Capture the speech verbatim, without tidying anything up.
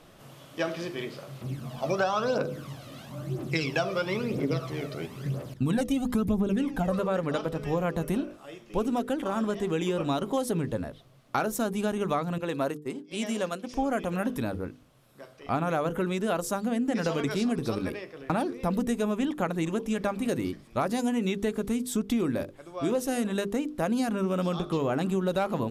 යම් කිසි පිරිසක්. හමුදාව ඒ ඉඩම් වලින් ඉවත් විය යුතුයි. முல்லைத்தீவு கீழ்பவளவில் கடந்த வாரம் இடம்பெற்ற போராட்டத்தில் பொதுமக்கள் ராணுவத்தை வெளியேறுமாறு கோஷமிட்டனர். அரசு அதிகாரிகள் வாகனங்களை மறித்து வீதியில் வந்து போராட்டம் நடத்தினார்கள். ஆனால் அவர்கள் மீது அரசாங்கம் எந்த நடவடிக்கையும் எடுக்கவில்லை. ஆனால் தம்புத்தேகமவில் கடந்த இருபத்தி எட்டாம் தேதி ராஜாங்கனி நீர்த்தேக்கத்தை சுற்றியுள்ள விவசாய நிலத்தை தனியார் நிறுவனம் ஒன்றுக்கு வழங்கியுள்ளதாகவும்